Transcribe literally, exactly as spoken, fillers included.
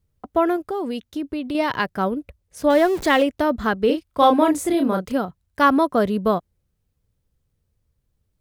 ଆପଣଙ୍କ Wikipedia account ସ୍ୱୟଂଚାଳିତ ଭାବେ କମନ୍ସରେ ମଧ୍ୟ କାମ କରିବ ।